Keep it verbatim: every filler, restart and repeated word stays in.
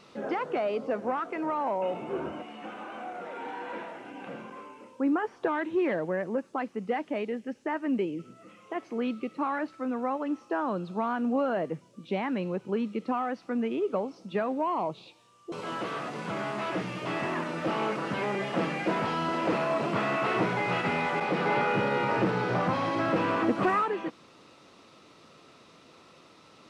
Decades of rock and roll. We must start here, where it looks like the decade is the seventies. That's lead guitarist from the Rolling Stones, Ron Wood, jamming with lead guitarist from the Eagles, Joe Walsh. The crowd is